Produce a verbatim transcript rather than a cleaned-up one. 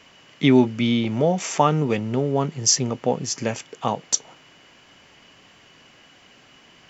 IT will be more fun when no one in Singapore is left out